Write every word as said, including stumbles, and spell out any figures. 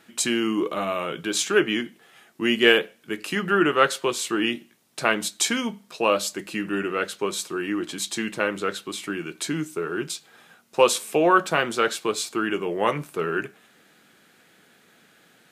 to uh, distribute, we get the cubed root of x plus three times two plus the cubed root of x plus three, which is two times x plus three to the two thirds, plus four times x plus three to the one third,